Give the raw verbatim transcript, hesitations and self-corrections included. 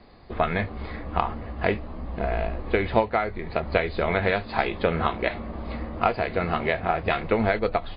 部分咧嚇喺誒最初階段實際上咧係一齊進行嘅，一齊進行嘅嚇。人種係一個特殊